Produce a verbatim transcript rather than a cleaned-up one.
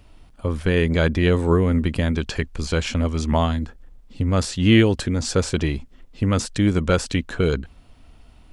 A vague idea of ruin began to take possession of his mind. He must yield to necessity. He must do the best he could.